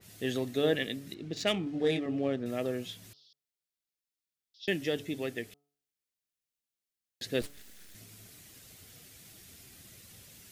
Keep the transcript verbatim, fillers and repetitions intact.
There's a good, and but some waver more than others. Shouldn't judge people like they're because